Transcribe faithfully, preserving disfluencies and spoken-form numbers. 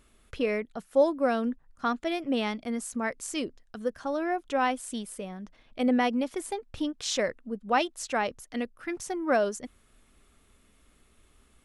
appeared a full-grown, confident man in a smart suit of the color of dry sea sand, in a magnificent pink shirt with white stripes and a crimson rose